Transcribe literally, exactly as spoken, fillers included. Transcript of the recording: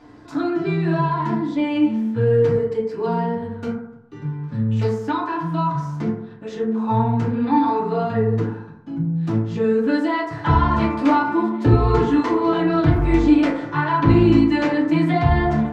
Entre nuages et feux d'étoiles, je sens ta force, je prends mon envol. Je veux être avec toi pour toujours et me réfugier à l'abri de tes ailes.